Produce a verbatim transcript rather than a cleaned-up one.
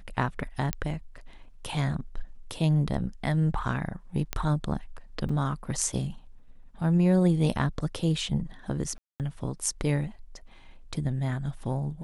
after epic, camp, kingdom, empire, republic, democracy, or merely the application of his manifold spirit to the manifold